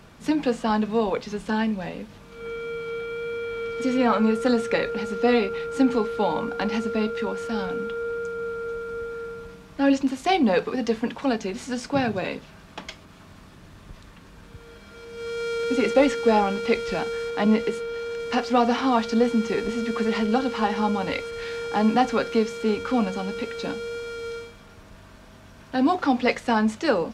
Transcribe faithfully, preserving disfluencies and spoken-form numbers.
Simplest sound of all, which is a sine wave. As you see on the oscilloscope, it has a very simple form and has a very pure sound. Now we listen to the same note but with a different quality. This is a square wave. You see, it's very square on the picture, and it's perhaps rather harsh to listen to. This is because it has a lot of high harmonics, and that's what gives the corners on the picture. A more complex sound still